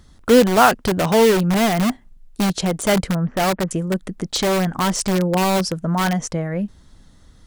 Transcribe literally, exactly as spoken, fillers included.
"Good luck to the holy men," each had said to himself as he looked at the chill and austere walls of the monastery.